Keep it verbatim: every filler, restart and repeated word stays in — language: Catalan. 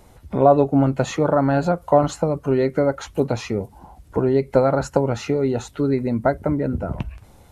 La documentació remesa consta de projecte d'explotació, projecte de restauració i estudi d'impacte ambiental.